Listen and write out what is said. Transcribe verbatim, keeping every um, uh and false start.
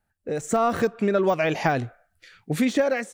ساخط من الوضع الحالي. وفي شارع